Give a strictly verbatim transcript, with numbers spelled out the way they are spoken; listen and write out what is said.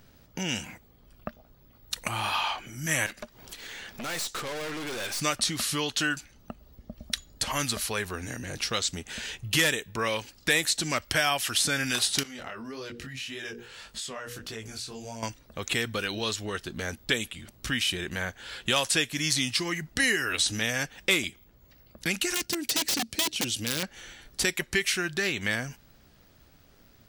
Mm. Oh, man. Nice color. Look at that. It's not too filtered. Tons of flavor in there, man. Trust me. Get it, bro. Thanks to my pal for sending this to me. I really appreciate it. Sorry for taking so long. Okay, but it was worth it, man. Thank you. Appreciate it, man. Y'all take it easy. Enjoy your beers, man. Hey, and get out there and take some pictures, man. Take a picture a day, man.